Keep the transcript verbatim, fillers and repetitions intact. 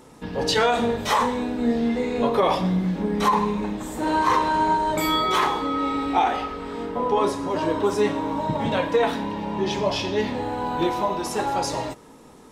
Tiens. Encore. Allez, on pose. Moi, je vais poser une haltère et je vais enchaîner les fentes de cette façon.